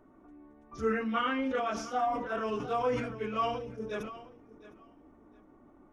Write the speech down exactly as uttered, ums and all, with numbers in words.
to remind ourselves that although you belong to the